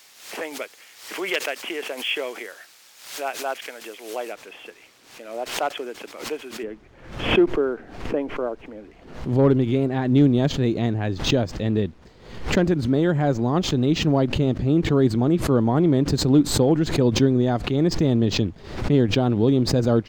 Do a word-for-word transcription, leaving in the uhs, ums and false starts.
thing, but if we get that T S N show here, that that's going to just light up this city. You know, that's that's what it's about. This would be a super thing for our community. Voting began at noon yesterday and has just ended. Trenton's mayor has launched a nationwide campaign to raise money for a monument to salute soldiers killed during the Afghanistan mission. Mayor John Williams says our